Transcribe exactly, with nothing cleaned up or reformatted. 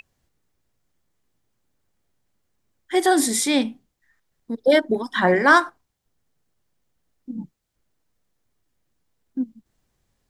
회전 수시? 왜 뭐가 달라? 음, 음.